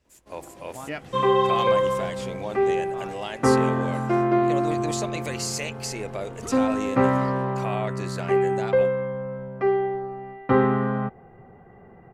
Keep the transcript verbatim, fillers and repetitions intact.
of, of yep. car manufacturing one day and, and Lancia were, you know, there, there was something very sexy about Italian car design, and that